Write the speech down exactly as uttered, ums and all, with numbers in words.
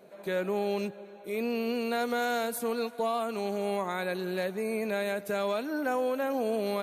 يتوكلون إنما سلطانه على الذين يتولونه